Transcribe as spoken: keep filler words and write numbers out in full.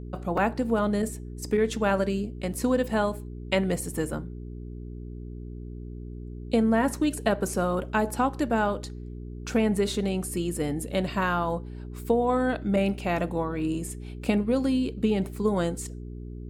of proactive wellness, spirituality, intuitive health, and mysticism. In last week's episode, I talked about transitioning seasons and how four main categories can really be influenced